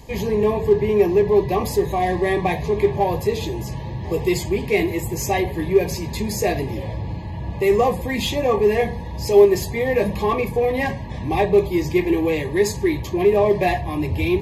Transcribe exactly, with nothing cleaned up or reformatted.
Usually known for being a liberal dumpster fire ran by crooked politicians, but this weekend is the site for U F C two seventy. They love free shit over there, so in the spirit of California, MyBookie is giving away a risk-free twenty dollar bet on the game